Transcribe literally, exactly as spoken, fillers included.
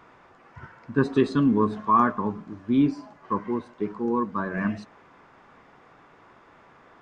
The station was part of Wee's proposed takeover by Ramsay.